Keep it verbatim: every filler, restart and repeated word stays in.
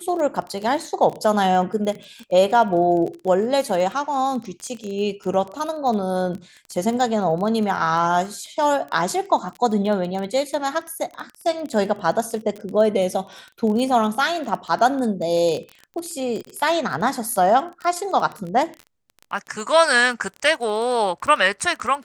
청소를 갑자기 할 수가 없잖아요. 근데 애가 뭐 원래 저희 학원 규칙이 그렇다는 거는 제 생각에는 어머님이 아셔, 아실 것 같거든요. 왜냐면 제일 처음에 학생, 학생 저희가 받았을 때 그거에 대해서 동의서랑 사인 다 받았는데 혹시 사인 안 하셨어요? 하신 것 같은데? 아, 그거는 그때고, 그럼 애초에 그런